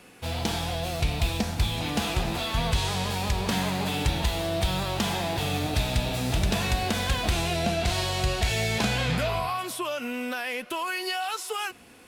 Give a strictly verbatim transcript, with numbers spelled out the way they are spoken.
Đón xuân này tôi nhớ xuân.